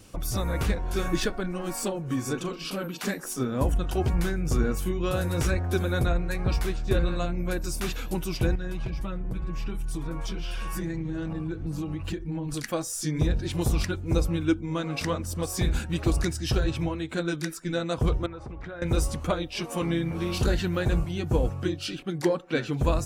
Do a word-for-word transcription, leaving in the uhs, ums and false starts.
an der Kette. Ich hab ein neues Hobby, seit heute schreibe ich Texte auf einer Tropenminse, als Führer einer Sekte. Wenn ein Anhänger spricht, ja dann langweilt es mich, und so schlender ich entspannt mit dem Stift zu dem Tisch. Sie hängen mir an den Lippen so wie Kippen und sind fasziniert. Ich muss nur schnippen, dass mir Lippen meinen Schwanz massieren. Wie Klaus Kinski schrei ich Monika Lewinsky, danach hört man es nur klein, dass die Peitsche von innen liegt. Streichel meinen Bierbauch, Bitch, ich bin gottgleich, und was